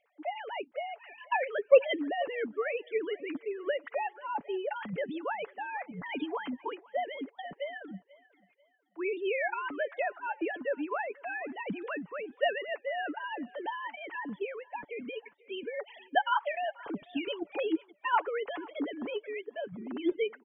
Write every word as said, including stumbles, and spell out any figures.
Now like this, first let's take another break. You're listening to Let's Grab Coffee on W I S R ninety-one point seven F M. We're here on Let's Grab Coffee on W I S R ninety-one point seven F M. I'm Sana, and I'm here with Doctor Nick Seaver, the author of Computing Taste, Algorithms, and the Makers of Music